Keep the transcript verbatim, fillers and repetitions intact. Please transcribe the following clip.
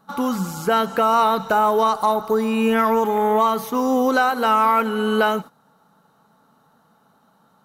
الزكاة وأطيعوا الرسول لعلكم